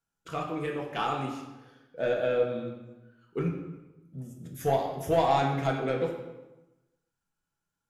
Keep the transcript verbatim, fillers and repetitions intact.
Betrachtung her noch gar nicht äh, ähm, und vor, vorahnen kann oder doch